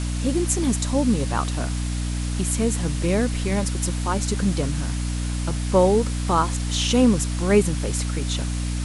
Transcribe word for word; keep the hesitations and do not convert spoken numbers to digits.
Higginson has told me about her. He says her bare appearance would suffice to condemn her. A bold, fast, shameless, brazen-faced creature.